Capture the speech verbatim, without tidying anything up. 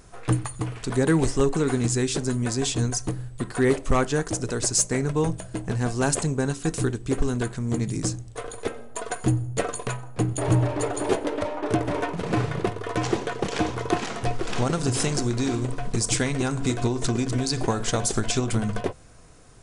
Together with local organizations and musicians, we create projects that are sustainable and have lasting benefit for the people in their communities. One of the things we do is train young people to lead music workshops for children.